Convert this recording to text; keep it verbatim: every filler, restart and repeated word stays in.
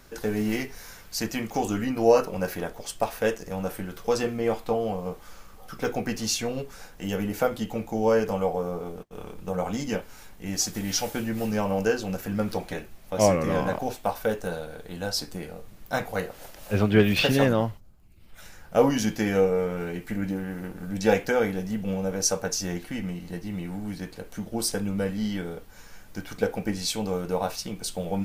réveillé. C'était une course de ligne droite, on a fait la course parfaite et on a fait le troisième meilleur temps euh, toute la compétition. Et il y avait les femmes qui concouraient dans leur, euh, dans leur ligue et c'était les championnes du monde néerlandaises, on a fait le même temps qu'elles. Enfin, oh c'était là là. La course parfaite euh, et là c'était euh, incroyable. Elles ont dû halluciner, non? Ah oui, j'étais euh, et puis le, le directeur il a dit, bon on avait sympathisé avec lui, mais il a dit mais vous vous êtes la plus grosse anomalie euh, de toute la compétition de, de rafting parce qu'on